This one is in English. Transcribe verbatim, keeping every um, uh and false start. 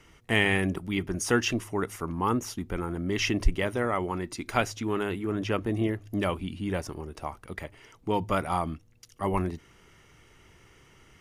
And we've been searching for it for months. We've been on a mission together. I wanted to, Cuss, do you want to you want to jump in here? No, he, he doesn't want to talk. Okay. Well, but um, I wanted to.